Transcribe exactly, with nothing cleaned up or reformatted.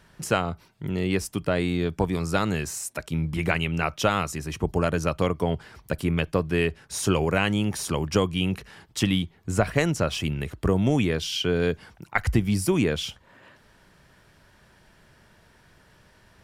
jest tutaj powiązany z takim bieganiem na czas. Jesteś popularyzatorką takiej metody slow running, slow jogging, czyli zachęcasz innych, promujesz, aktywizujesz